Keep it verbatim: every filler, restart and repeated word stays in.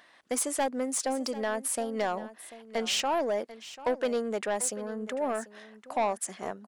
Missus Edmonstone did not say no, and Charlotte, opening the dressing room door, called to him,